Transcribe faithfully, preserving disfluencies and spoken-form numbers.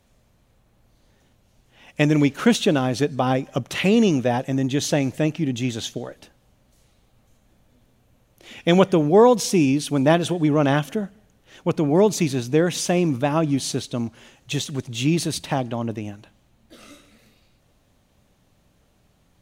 And then we Christianize it by obtaining that and then just saying thank you to Jesus for it. And what the world sees when that is what we run after, what the world sees is their same value system just with Jesus tagged onto the end.